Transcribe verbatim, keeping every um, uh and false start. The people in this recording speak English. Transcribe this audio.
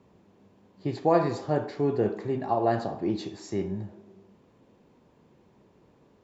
His voice is heard through the clean outlines of each scene.